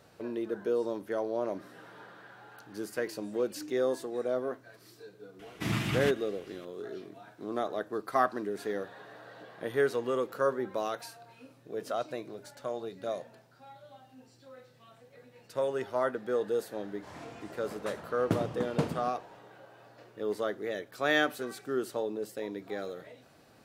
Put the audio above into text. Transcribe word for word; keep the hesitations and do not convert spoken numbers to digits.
You need to build them if y'all want them. Just take some wood skills or whatever. Very little, you know. We're not like we're carpenters here. And here's a little Kirby box, which I think looks totally dope. Totally hard to build this one because of that curve right there on the top. It was like we had clamps and screws holding this thing together.